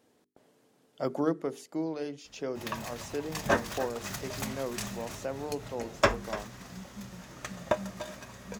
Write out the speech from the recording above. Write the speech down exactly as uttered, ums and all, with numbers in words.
A group of school-aged children are sitting in a forest taking notes while several adults look on.